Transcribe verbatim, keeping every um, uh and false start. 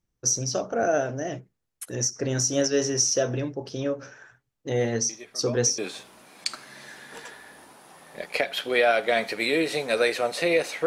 assim, só para, né, as criancinhas às vezes se abrir um pouquinho é, sobre as... The caps we are going to be using are these ones here.